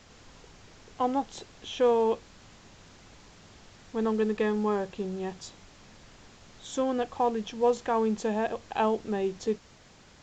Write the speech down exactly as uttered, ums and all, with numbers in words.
I'm not sure when I'm going to go and working yet. Someone at college was going to help me to